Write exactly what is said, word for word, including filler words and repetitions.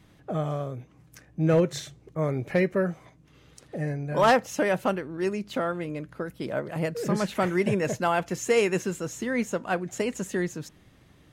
uh, notes on paper. And, uh, well, I have to tell you, I found it really charming and quirky. I, I had so much fun reading this. Now, I have to say, this is a series of, I would say it's a series of